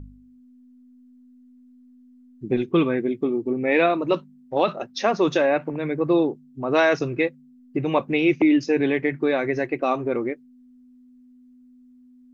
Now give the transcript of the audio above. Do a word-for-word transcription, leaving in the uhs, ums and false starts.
बिल्कुल भाई, बिल्कुल बिल्कुल। मेरा मतलब बहुत अच्छा सोचा यार तुमने, मेरे को तो मजा आया सुन के कि तुम अपने ही फील्ड से रिलेटेड कोई आगे जाके काम करोगे।